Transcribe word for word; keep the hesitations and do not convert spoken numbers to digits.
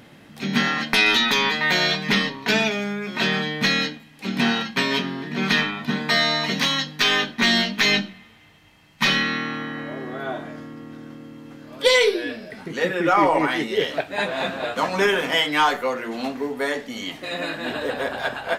Let it all hang in. Don't let it hang out because it won't go back in.